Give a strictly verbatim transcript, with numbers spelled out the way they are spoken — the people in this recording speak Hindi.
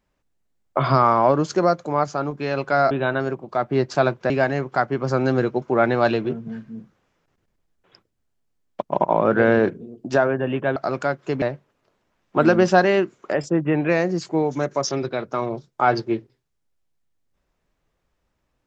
हाँ, और उसके बाद कुमार सानू के का भी गाना मेरे को काफी अच्छा लगता है, गाने काफी पसंद है मेरे को, पुराने वाले भी। हम्म हम्म हम्म। और बिल्कुल बिल्कुल। जावेद अली का, अलका के भी है। मतलब ये हम्म। सारे ऐसे जेनरे हैं जिसको मैं पसंद करता हूँ आज भी।